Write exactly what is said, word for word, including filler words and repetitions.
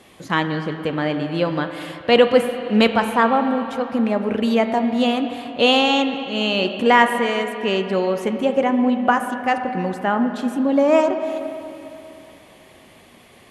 años, el tema del idioma, pero pues me pasaba mucho que me aburría también en eh, clases que yo sentía que eran muy básicas porque me gustaba muchísimo leer